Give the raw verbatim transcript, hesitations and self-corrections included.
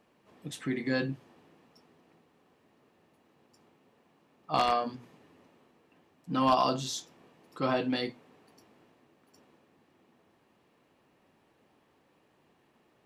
Looks pretty good. Um, no, I'll just go ahead and make